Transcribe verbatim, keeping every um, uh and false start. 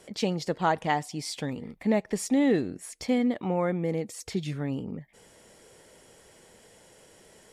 Change the podcast you stream. Connect the snooze. ten more minutes to dream.